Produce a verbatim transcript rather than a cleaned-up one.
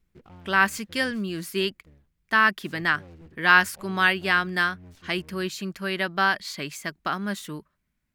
classical music ꯇꯥꯈꯤꯕꯅ ꯔꯥꯖꯀꯨꯃꯥꯔ ꯌꯥꯝꯅ ꯍꯩꯊꯣꯏ ꯁꯤꯡꯊꯣꯏꯔꯕ ꯁꯩꯁꯛꯄ ꯑꯃꯁꯨ